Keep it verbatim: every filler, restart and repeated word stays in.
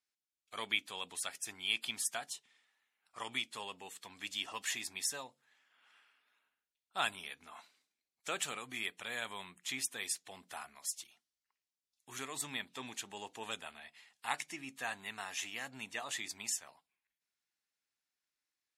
Robí to, lebo sa chce niekým stať? Robí to, lebo v tom vidí hlbší zmysel? Ani jedno. To, čo robí, je prejavom čistej spontánnosti. Už rozumiem tomu, čo bolo povedané. Aktivita nemá žiadny ďalší zmysel.